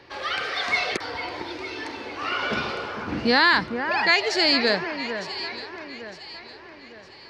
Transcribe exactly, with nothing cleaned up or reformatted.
Ja, ja, kijk eens even.